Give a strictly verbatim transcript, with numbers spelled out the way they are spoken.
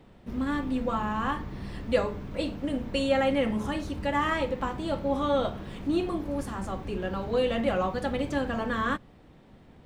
มากดีวะเดี๋ยวอีกหนึ่งปีอะไรเนี่ยมึงค่อยคิดก็ได้ไปปาร์ตี้กับกูเหอะนี่มึงกูสาสอบติดแล้วนะเว้ยแล้วเดี๋ยวเราก็จะไม่ได้เจอกันแล้วนะ